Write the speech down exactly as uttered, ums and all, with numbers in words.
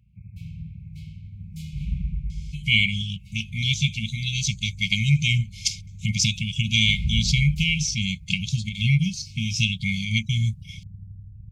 Pero no se trabaja nada separadamente. Empecé a trabajar de call centers, trabajos bilingües, eso es lo que me dedico.